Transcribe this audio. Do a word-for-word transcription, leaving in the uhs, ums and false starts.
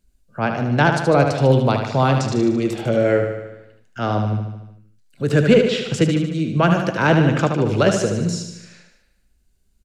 right? And that's what I told my client to do with her, um, with her pitch. I said, you, you might have to add in a couple of lessons